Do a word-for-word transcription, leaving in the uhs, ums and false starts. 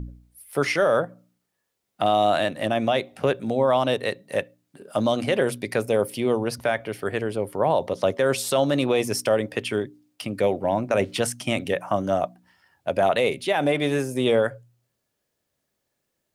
for sure. Uh, and, and I might put more on it at, at among hitters because there are fewer risk factors for hitters overall. But like there are so many ways a starting pitcher can go wrong that I just can't get hung up about age. Yeah, maybe this is the year